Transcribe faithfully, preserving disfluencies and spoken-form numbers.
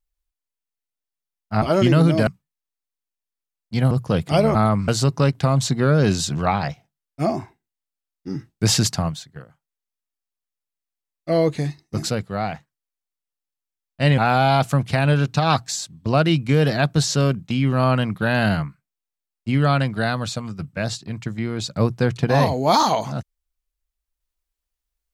Uh, I don't you know who know. does. You don't look like him. I don't. Um, does look like Tom Segura is Rye. Oh. Hmm. This is Tom Segura. Oh, okay. Looks yeah. like Rye. Anyway, uh, from Canada Talks, bloody good episode, D-Ron and Graham. D-Ron and Graham are some of the best interviewers out there today. Oh, wow. Uh,